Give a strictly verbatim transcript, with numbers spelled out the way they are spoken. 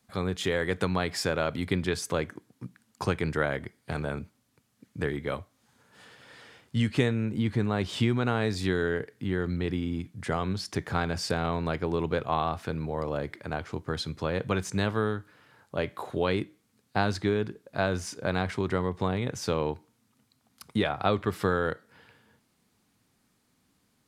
on the chair, get the mic set up. You can just like click and drag, and then there you go. You can you can like humanize your your MIDI drums to kind of sound like a little bit off and more like an actual person play it, but it's never like quite as good as an actual drummer playing it. So yeah, I would prefer